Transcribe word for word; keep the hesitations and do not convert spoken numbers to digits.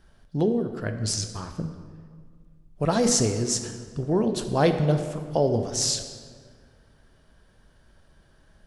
"Lord," cried Missus Boffin, "what I say is, the world's wide enough for all of us."